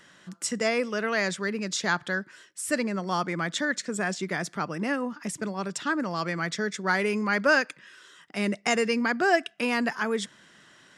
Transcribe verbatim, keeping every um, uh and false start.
Today, literally, I was reading a chapter sitting in the lobby of my church because, as you guys probably know, I spend a lot of time in the lobby of my church writing my book and editing my book. And I was